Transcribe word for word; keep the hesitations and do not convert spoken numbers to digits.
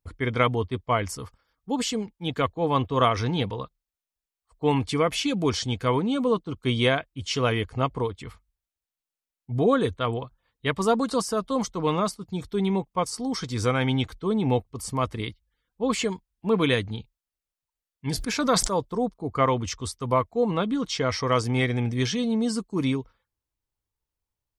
перед работой пальцев. В общем, никакого антуража не было. В комнате вообще больше никого не было, только я и человек напротив. Более того, я позаботился о том, чтобы нас тут никто не мог подслушать, и за нами никто не мог подсмотреть. В общем, мы были одни. Не спеша достал трубку, коробочку с табаком, набил чашу размеренными движениями и закурил,